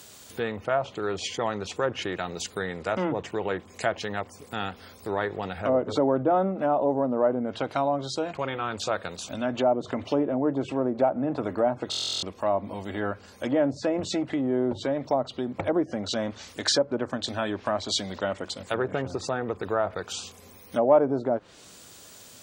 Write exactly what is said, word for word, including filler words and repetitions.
Being faster is showing the spreadsheet on the screen. That's mm. what's really catching up uh, the right one ahead. All right, so we're done now over on the right, and it took how long to say? twenty-nine seconds. And that job is complete, and we're just really gotten into the graphics of the problem over here. Again, same C P U, same clock speed, everything same, except the difference in how you're processing the graphics information. Everything's the same but the graphics. Now, why did this guy...